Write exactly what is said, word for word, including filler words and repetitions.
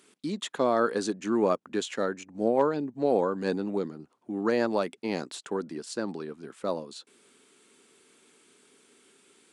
Each car, as it drew up, discharged more and more men and women who ran like ants toward the assembly of their fellows.